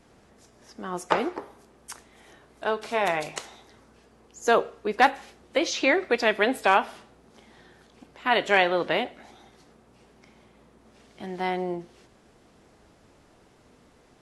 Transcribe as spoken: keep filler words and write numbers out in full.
Smells good. Okay, so we've got fish here, which I've rinsed off. I've had it dry a little bit. And then